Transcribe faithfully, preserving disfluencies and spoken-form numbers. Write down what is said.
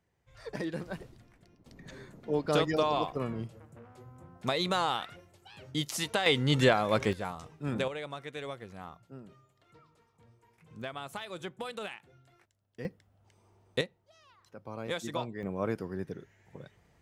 いらない。王冠あげようと思ったのに。まあ今いちたいにじゃんわけじゃん、うん、で俺が負けてるわけじゃん、うん、でまあ最後じゅうポイントでええバラエティ番組の悪いとこ出てるこれ。